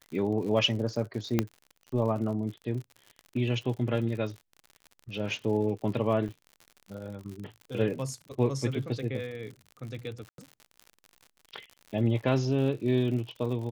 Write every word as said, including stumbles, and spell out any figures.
Eu, eu acho engraçado que eu saí de Portugal há não muito tempo e já estou a comprar a minha casa. Já estou com trabalho. ahm, Uh, para- posso, po- foi, posso foi saber tudo quanto é que facilitado. é, quanto é que é a tua casa? A minha casa, eh, no total, eu vou